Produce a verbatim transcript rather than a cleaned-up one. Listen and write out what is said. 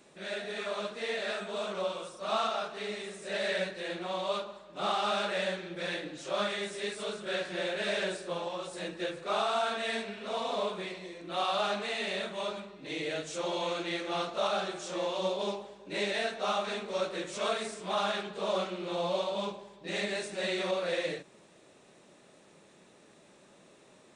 Shoni matal show ne tavin kotip shois maim tonno ne nesneyo